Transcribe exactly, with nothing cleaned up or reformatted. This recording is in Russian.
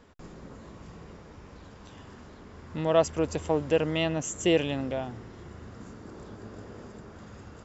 muras против алдермена стерлинга